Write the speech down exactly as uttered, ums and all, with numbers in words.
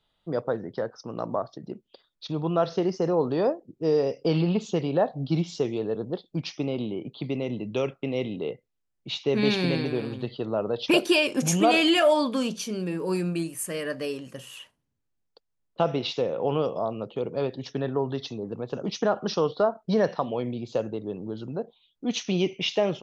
Yapay zeka kısmından bahsedeyim. Şimdi bunlar seri seri oluyor. Ee, ellili seriler giriş seviyeleridir. üç bin elli, iki bin elli, dört bin elli, işte beş bin elli de Hmm. önümüzdeki yıllarda çıkar. Peki Bunlar üç bin elli olduğu için mi oyun bilgisayara değildir? tabii işte onu anlatıyorum. Evet, üç bin elli olduğu için değildir. Mesela üç bin altmış olsa yine tam oyun bilgisayarı değil benim gözümde. üç bin yetmişten